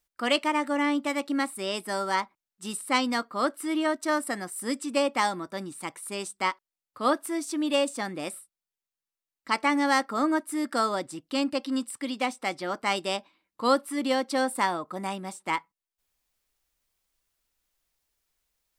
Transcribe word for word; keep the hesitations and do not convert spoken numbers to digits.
これからご覧いただきます映像は、実際の交通量調査の数値データをもとに作成した交通シミュレーションです。片側交互通行を実験的に作り出した状態で交通量調査を行いました。